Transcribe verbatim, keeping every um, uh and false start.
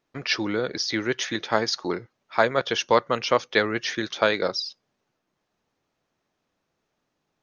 Amtsschule ist die Ridgefield High School, Heimat der Sportmannschaft der Ridgefield Tigers.